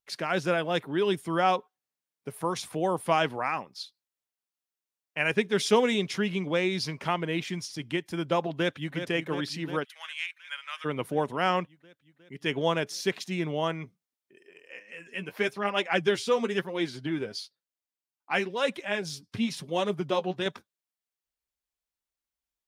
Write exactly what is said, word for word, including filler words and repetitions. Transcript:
guys that I like really throughout the first four or five rounds. And I think there's so many intriguing ways and combinations to get to the double dip. You could take a receiver at twenty-eight and then another in the fourth round. You take one at sixty and one in the fifth round. Like I, there's so many different ways to do this. I like as piece one of the double dip,